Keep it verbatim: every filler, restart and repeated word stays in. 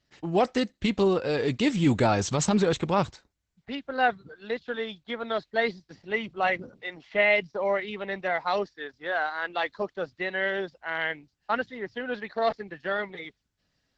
What did people uh, give you guys? Was haben sie euch gebracht? People have literally given us places to sleep, like in sheds or even in their houses, yeah, and like cooked us dinners. And honestly, as soon as we crossed into Germany,